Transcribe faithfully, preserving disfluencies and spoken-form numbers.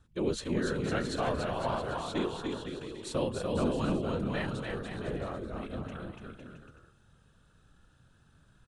It was here, and I saw that Father seal, seal, seal, so that no one would master they are.